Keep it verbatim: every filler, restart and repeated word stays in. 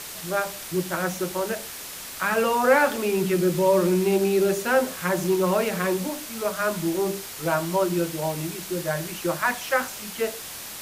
و متاسفانه علیرغم اینکه به بار نمیرسن هزینه های هنگفتی رو هم به اون رمال یا دعانویس یا درویش یا هر شخصی که